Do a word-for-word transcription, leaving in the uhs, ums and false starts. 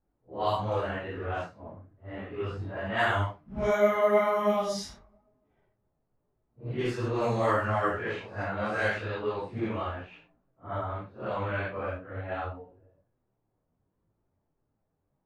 a lot more than I did the last one. And if you listen to that now, it gives it a little more of an artificial sound. That was actually a little too much. Um, so I'm going to go ahead and bring it out a little bit.